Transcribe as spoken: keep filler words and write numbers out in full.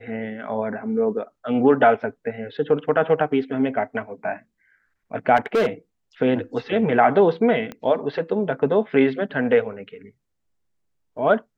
हैं, और हम लोग अंगूर डाल सकते हैं। उसे छोटा छोटा छोटा पीस में हमें काटना होता है, और काट के फिर उसे अच्छा। मिला दो उसमें, और उसे तुम रख दो फ्रीज में ठंडे होने के लिए। और